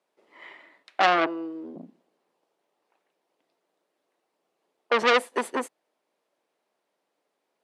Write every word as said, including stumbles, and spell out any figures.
Um, o sea, es, es, es